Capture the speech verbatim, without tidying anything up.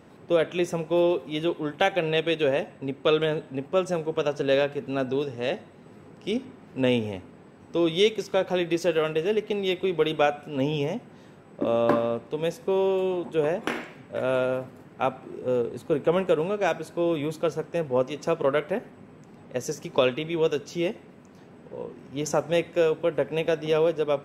तो एटलीस्ट हमको ये जो उल्टा करने पे जो है निप्पल में निप्पल से हमको पता चलेगा कितना दूध है कि नहीं है। तो ये इसका खाली डिसएडवांटेज है, लेकिन ये कोई बड़ी बात नहीं है। आ, तो मैं इसको जो है आ, आप आ, इसको रिकमेंड करूँगा कि आप इसको यूज़ कर सकते हैं। बहुत ही अच्छा प्रोडक्ट है, एस एस की क्वालिटी भी बहुत अच्छी है। और ये साथ में एक ऊपर ढकने का दिया हुआ है, जब आप